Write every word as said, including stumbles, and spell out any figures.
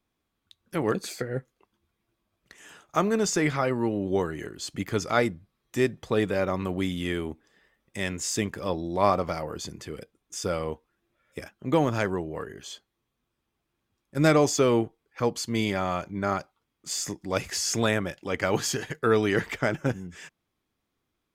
It works. That's fair. I'm going to say Hyrule Warriors because I did play that on the Wii U and sink a lot of hours into it. So, yeah, I'm going with Hyrule Warriors. And that also helps me uh, not sl- like slam it like I was earlier, kind of. Mm.